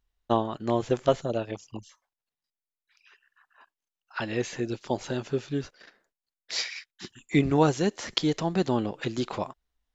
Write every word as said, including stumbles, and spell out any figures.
Non, non, c'est pas ça la réponse. Allez, essaie de penser un peu plus. Une noisette qui est tombée dans l'eau, elle dit quoi?